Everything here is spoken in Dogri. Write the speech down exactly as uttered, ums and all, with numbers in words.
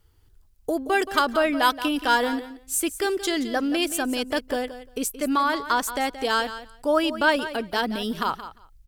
उब्बड़ खाबड़ लाकें कारण सिक्किम च लम्मे समें तक्कर इस्तेमाल आस्तै त्यार कोई ब्हाई अड्डा नेईं हा।